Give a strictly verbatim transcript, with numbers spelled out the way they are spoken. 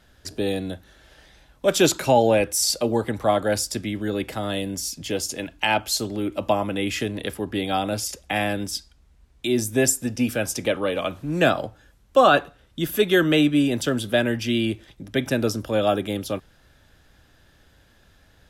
It's been, let's just call it a work in progress, to be really kind, just an absolute abomination, if we're being honest. And is this the defense to get right on? No. But you figure maybe in terms of energy, the Big Ten doesn't play a lot of games on